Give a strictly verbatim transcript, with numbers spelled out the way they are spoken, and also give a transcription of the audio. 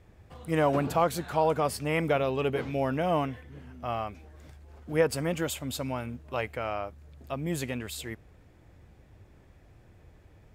You know, when Toxic Holocaust's name got a little bit more known, um, we had some interest from someone like uh, a music industry